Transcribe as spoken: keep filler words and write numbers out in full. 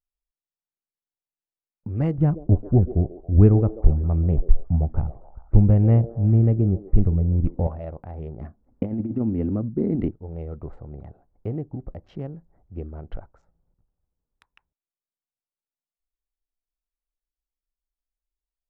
Meja Okuonko weroga thum mamit mokalo. Thumbene mine gi nyithindo manyiri ohero ahinya. En gi jomiel ma bende ong'eyo duso miel. En e grup achiel gi Mantrax.